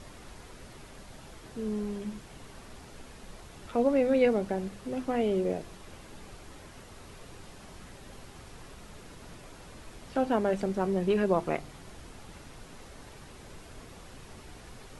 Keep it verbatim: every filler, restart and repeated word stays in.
อืมเขาก็มีไม่เยอะเหมือนกันไม่ค่อยแบบชอบทำอะไรซ้ำๆอย่างที่เคยบอกแหละ